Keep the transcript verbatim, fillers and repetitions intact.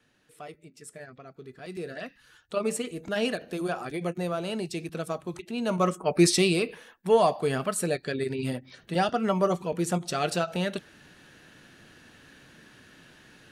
Five inches का यहाँ पर आपको दिखाई दे रहा है। तो हम इसे इतना ही रखते हुए आगे बढ़ने वाले हैं। नीचे की तरफ आपको कितनी नंबर ऑफ कॉपीज चाहिए वो आपको यहाँ पर सिलेक्ट कर लेनी है। तो यहाँ पर नंबर ऑफ कॉपीज हम चार चाहते हैं, तो